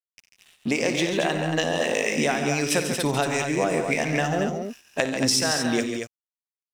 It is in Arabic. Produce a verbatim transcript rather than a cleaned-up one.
لأجل أن يعني يثبتوا هذه الرواية بأنه الإنسان